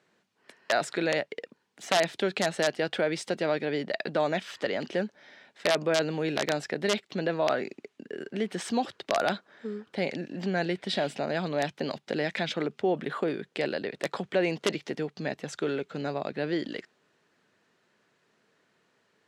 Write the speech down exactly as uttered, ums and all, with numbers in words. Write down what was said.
Jag skulle, så här efteråt kan jag säga att jag tror jag visste att jag var gravid dagen efter egentligen. För jag började må illa ganska direkt, men det var lite smått bara. Mm. Den här lite känslan, jag har nog ätit något eller jag kanske håller på att bli sjuk. Eller, du vet, jag kopplade inte riktigt ihop med att jag skulle kunna vara gravid. Liksom.